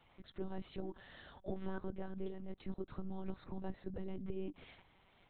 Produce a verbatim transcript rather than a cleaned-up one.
exploration. On va regarder la nature autrement lorsqu'on va se balader.